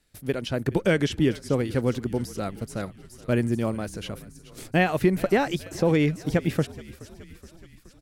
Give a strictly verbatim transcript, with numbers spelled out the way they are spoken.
wird anscheinend gebu- äh, gespielt. Sorry, ich wollte gebumst sagen, Verzeihung. Bei den Seniorenmeisterschaften. Naja, auf jeden Fall, ja, ich, sorry, ich habe mich verstanden.